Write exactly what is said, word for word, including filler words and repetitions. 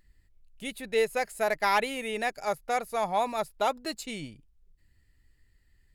किछु देशक सरकारी ऋणक स्तरसँ हम स्तब्ध छी।